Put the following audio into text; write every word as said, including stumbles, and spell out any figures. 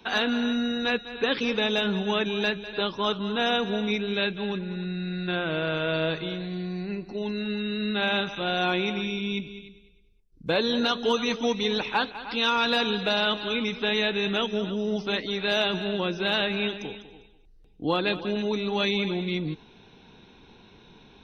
أن نتخذ لهوا لاتخذناه من لدنا إن كنا فاعلين بل نقذف بالحق على الباطل فيدمغه فإذا هو زاهق ولكم الويل مما